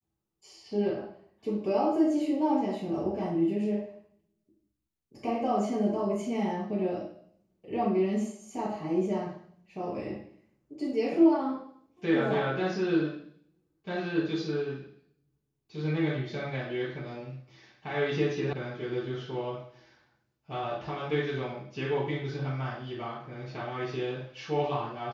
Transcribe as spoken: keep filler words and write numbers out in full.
是，就不要再继续闹下去了。我感觉就是该道歉的道个歉，或者让别人下台一下，稍微就结束了啊，对呀，对呀，对吧？但是但是就是就是那个女生感觉可能还有一些其他可能觉得就是说，呃，他们对这种结果并不是很满意吧，可能想要一些说法呀